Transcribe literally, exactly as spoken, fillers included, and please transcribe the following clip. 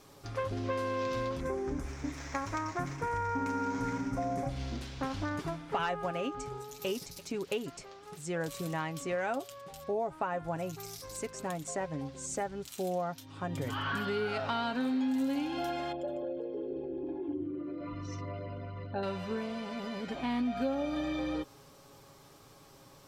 five one eight, eight two eight, zero two nine zero or five one eight, six nine seven, seven four zero zero. The autumn leaves of red and gold